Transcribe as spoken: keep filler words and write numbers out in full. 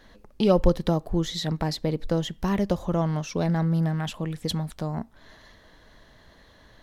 ή όποτε το ακούσεις, αν πάση περιπτώσει, πάρε το χρόνο σου ένα μήνα να ασχοληθείς με αυτό.